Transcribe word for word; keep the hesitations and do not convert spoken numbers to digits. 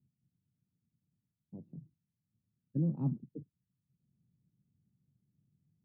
अच्छा, चलो आप